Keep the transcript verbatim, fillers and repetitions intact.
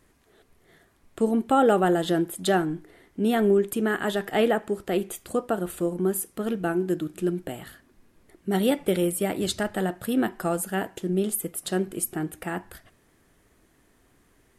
Pur un po lova l'agent Gian, ni an ultima ha giac eila purtait troppa reformas per il banc de dut l'emper. Maria Teresia è stata la prima cosra del millesettecentosettantaquattro